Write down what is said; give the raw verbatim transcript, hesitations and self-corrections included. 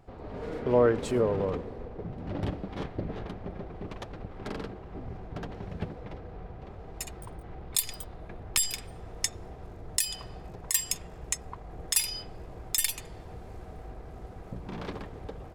Glory to you, O Lord.